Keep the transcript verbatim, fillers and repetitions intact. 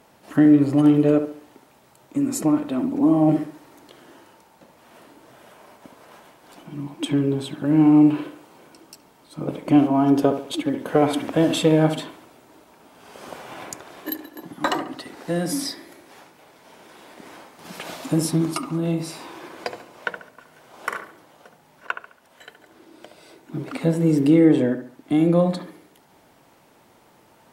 Frame is lined up in the slot down below. And we'll turn this around so that it kind of lines up straight across with that shaft. Now we're going to take this, drop this in its place. And because these gears are angled,